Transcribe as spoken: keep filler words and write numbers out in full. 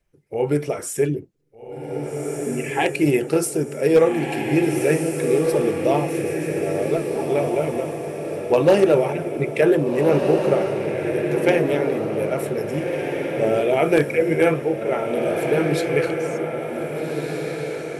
وهو بيطلع السلم بيحكي قصة أي راجل كبير إزاي ممكن يوصل للضعف. لا لا لا لا، والله لو قعدنا نتكلم من هنا لبكرة عن، أنت فاهم يعني القفلة دي، فلو قعدنا نتكلم من هنا لبكرة عن الأفلام مش هنخلص.